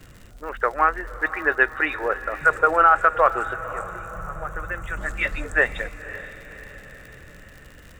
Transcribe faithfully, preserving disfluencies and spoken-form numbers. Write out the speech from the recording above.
Nu știu, acum am zis, depinde de frigul ăsta. Săptămâna asta toată o să fie frig. Acum să vedem ce o să fie din zece.